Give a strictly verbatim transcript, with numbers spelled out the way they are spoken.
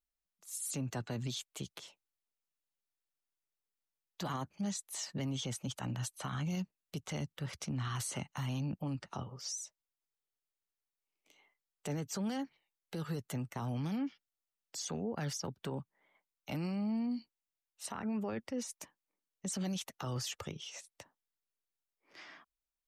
sind dabei wichtig. Du atmest, wenn ich es nicht anders sage, bitte durch die Nase ein und aus. Deine Zunge berührt den Gaumen, so als ob du N sagen wolltest, es aber nicht aussprichst.